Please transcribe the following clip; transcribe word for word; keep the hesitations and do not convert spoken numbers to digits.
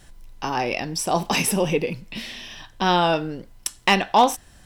I am self-isolating. Um, and also